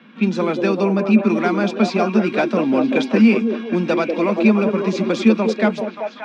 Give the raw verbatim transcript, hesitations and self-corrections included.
Fins a les deu del matí, programa especial dedicat al món casteller. Un debat col·loqui amb la participació dels caps